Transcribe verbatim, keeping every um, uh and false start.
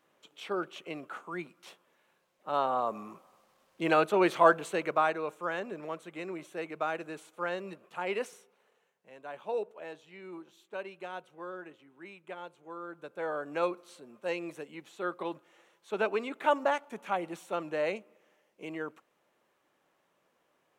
church in Crete. Um, you know, it's always hard to say goodbye to a friend, and once again, we say goodbye to this friend, Titus. And I hope as you study God's Word, as you read God's Word, that there are notes and things that you've circled, so that when you come back to Titus someday in your